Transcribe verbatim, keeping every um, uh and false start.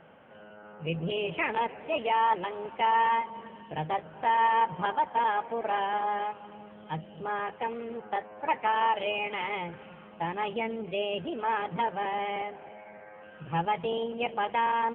विभीषणस्य या लङ्का प्रदत्ता भवता पुरा अस्माकं तत्प्रकारेण तनयं देहि माधव भवदीयपदां